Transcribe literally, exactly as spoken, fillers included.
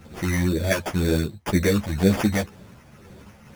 you had to, to go to just to get